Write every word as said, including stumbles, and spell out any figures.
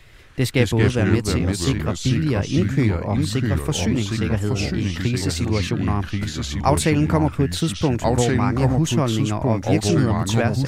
Det skal, det skal både være med til at sikre billigere indkøb og sikre forsyningssikkerheden i krisesituationer. Aftalen kommer på et tidspunkt, hvor mange husholdninger og virksomheder på tværs